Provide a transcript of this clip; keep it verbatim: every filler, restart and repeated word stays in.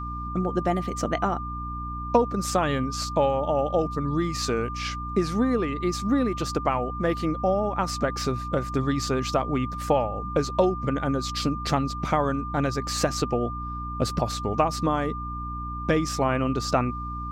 and what the benefits of it are. Open science or, or open research is really, it's really just about making all aspects of, of the research that we perform as open and as tr- transparent and as accessible as possible. That's my baseline understanding.